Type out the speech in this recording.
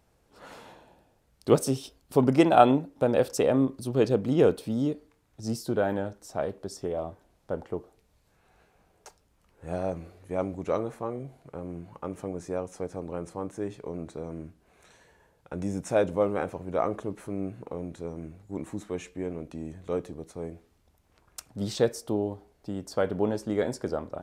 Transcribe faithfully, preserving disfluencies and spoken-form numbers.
Du hast dich von Beginn an beim F C M super etabliert. Wie siehst du deine Zeit bisher beim Club? Ja, wir haben gut angefangen, ähm, Anfang des Jahres zweitausenddreiundzwanzig, und ähm, an diese Zeit wollen wir einfach wieder anknüpfen und ähm, guten Fußball spielen und die Leute überzeugen. Wie schätzt du die zweite Bundesliga insgesamt ein?